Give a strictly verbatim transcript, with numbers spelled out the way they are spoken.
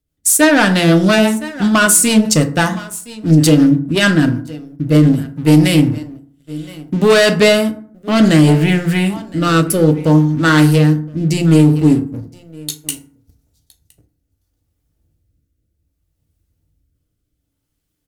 Sarah na-enwe mmasị ncheta njem ya na Benin, bụ ebe ọ na-eri nri na-atọ ụtọ n'ahịa ndị na-ekwo ekwo.